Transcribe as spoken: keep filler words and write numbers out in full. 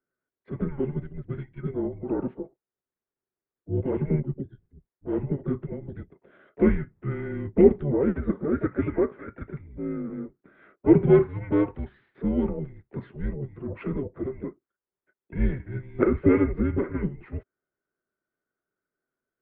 تصدق المعلومة دي بالنسبة لي جديدة، أنا أول مرة أعرفها، ومعلومة مهمة جدا، معلومة بجد مهمة جدا. طيب آه، برضه عايز عايز أتكلم معاك في حتة ال برضه عايزين برضه الصور والتصوير والروشنة والكلام ده. إيه، هل فعلا زي ما إحنا بنشوف